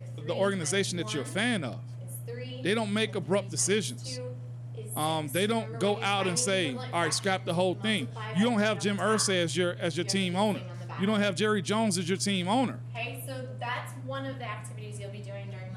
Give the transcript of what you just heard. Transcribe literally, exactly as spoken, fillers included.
the organization that you're a fan of. They don't make abrupt decisions. Um, they don't go out and say, all right, scrap the whole thing. You don't have Jim Irsay as your as your team owner. You don't have Jerry Jones as your team owner. Okay, so that's one of the activities you'll be doing during